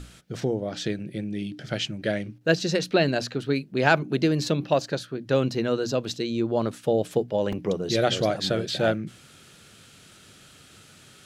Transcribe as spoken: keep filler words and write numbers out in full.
the four of us in in the professional game. Let's just explain this, because we we haven't we do in some podcasts, we don't in others. Obviously, you're one of four footballing brothers. Yeah, that's right. So it's um,